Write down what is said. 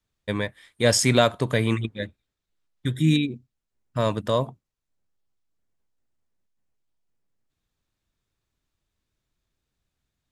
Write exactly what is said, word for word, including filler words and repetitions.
में, या अस्सी लाख तो कहीं नहीं गए क्योंकि। हाँ बताओ।